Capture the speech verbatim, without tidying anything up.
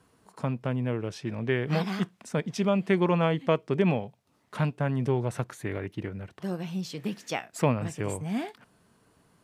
簡単になるらしいので、もうその一番手頃な iPad でも簡単に動画作成ができるようになると。動画編集できちゃう。そうなんですよ。わけですね。